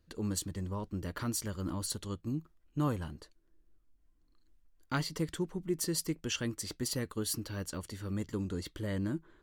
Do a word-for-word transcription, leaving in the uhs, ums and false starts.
um es mit den Worten der Kanzlerin auszudrücken, Neuland. Architekturpublizistik beschränkt sich bisher größtenteils auf die Vermittlung durch Pläne